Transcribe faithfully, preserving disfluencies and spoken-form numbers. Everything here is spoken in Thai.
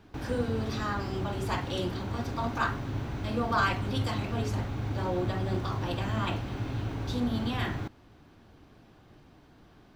คือทางบริษัทเองเขาก็จะต้องปรับนโยบายเพื่อที่จะให้บริษัทเราดำเนินต่อไปได้ทีนี้เนี่ย